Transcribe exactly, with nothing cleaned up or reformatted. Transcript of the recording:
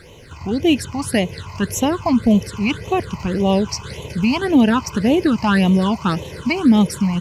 Kuldīgas pusē pat sākuma punkts ir kartupeļu lauks. Viena no raksta veidotājām laukā bija māksliniece